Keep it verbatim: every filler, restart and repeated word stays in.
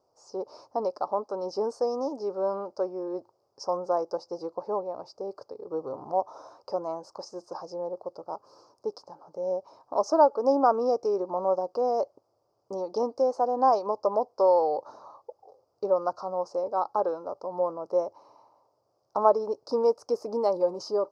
し、何か本当に純粋に自分という存在として自己表現をしていくという部分も去年少しずつ始めることができたので、おそらくね今見えているものだけに限定されないもっともっといろんな可能性があるんだと思うので、あまり決めつけすぎないようにしよう